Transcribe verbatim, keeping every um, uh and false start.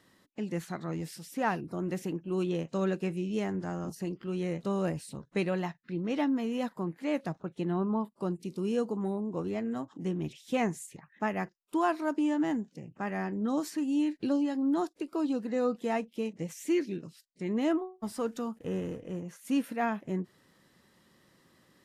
el desarrollo social, donde se incluye todo lo que es vivienda, donde se incluye todo eso. Pero las primeras medidas concretas, porque nos hemos constituido como un gobierno de emergencia, para actuar rápidamente, para no seguir los diagnósticos, yo creo que hay que decirlos. Tenemos nosotros eh, eh, cifras en